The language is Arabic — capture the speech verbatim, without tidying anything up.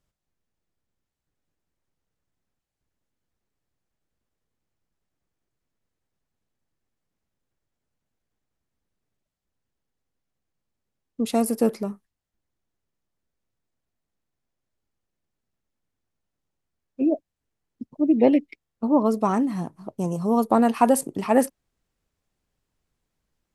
مش عايزة تطلع. هي خدي بالك، هو غصب عنها، يعني هو غصب عنها. الحدث الحدث